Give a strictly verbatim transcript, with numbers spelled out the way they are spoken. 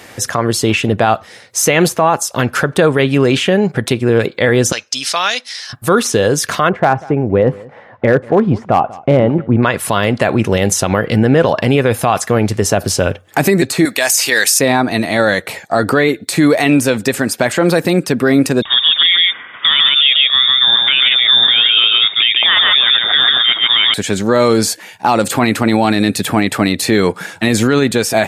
This conversation about Sam's thoughts on crypto regulation, particularly areas like DeFi, versus contrasting with Eric Voorhees' thoughts. And we might find that we land somewhere in the middle. Any other thoughts going to this episode? I think the two guests here, Sam and Eric, are great two ends of different spectrums, I think, to bring to the which has rose out of twenty twenty-one and into twenty twenty-two and is really just a